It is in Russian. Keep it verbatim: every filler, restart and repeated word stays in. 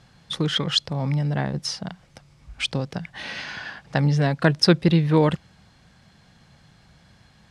слышала, что мне нравится там что-то, там, не знаю, кольцо перевёрт